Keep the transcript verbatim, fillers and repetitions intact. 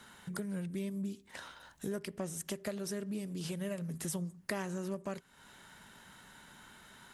con un Airbnb. Lo que pasa es que acá los Airbnb generalmente son casas o apartamentos